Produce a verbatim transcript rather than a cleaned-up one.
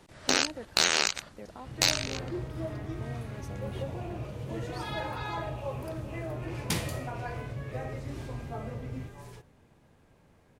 For another context, there's often a more resolution, which is